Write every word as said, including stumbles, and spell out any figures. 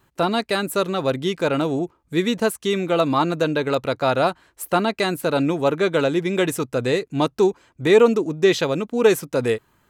ಸ್ತನ ಕ್ಯಾನ್ಸರ್ನ ವರ್ಗೀಕರಣವು ವಿವಿಧ ಸ್ಕೀಮ್ಗಳ ಮಾನದಂಡಗಳ ಪ್ರಕಾರ ಸ್ತನ ಕ್ಯಾನ್ಸರ್ ಅನ್ನು ವರ್ಗಗಳಲ್ಲಿ ವಿಂಗಡಿಸುತ್ತದೆ ಮತ್ತು ಬೇರೊಂದು ಉದ್ದೇಶವನ್ನು ಪೂರೈಸುತ್ತದೆ.